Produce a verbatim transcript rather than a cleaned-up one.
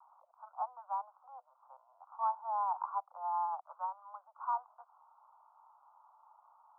zum Ende seines Lebens hin. Vorher hat er sein musikalisches